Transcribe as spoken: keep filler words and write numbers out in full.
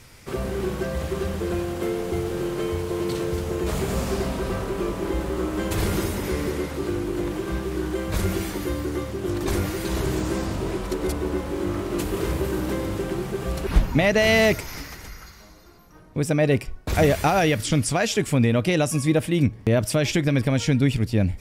Medic! Wo ist der Medic? Ah, ja, ah, ihr habt schon zwei Stück von denen. Okay, lass uns wieder fliegen. Ihr habt zwei Stück, damit kann man schön durchrotieren.